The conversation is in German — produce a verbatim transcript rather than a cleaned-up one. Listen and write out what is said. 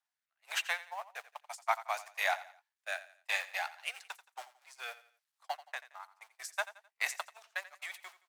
eingestellt worden. Der Podcast war quasi der, der, der, der Eintrittspunkt in diese Content-Marketing-Kiste. Er ist dann umgestellt auf YouTube.